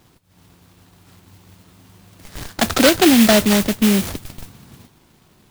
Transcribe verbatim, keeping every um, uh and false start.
Открой календарь на этот месяц.